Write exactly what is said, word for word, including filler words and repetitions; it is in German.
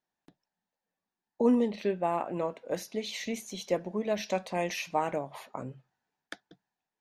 Unmittelbar nordöstlich schließt sich der Brühler Stadtteil Schwadorf an.